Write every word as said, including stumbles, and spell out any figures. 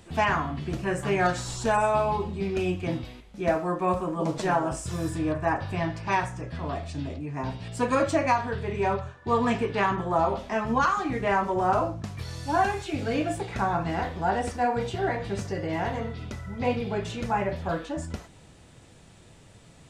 found because they are so unique, and yeah, we're both a little jealous, Swoozie, of that fantastic collection that you have. So go check out her video. We'll link it down below. And while you're down below, why don't you leave us a comment, let us know what you're interested in and maybe what you might have purchased.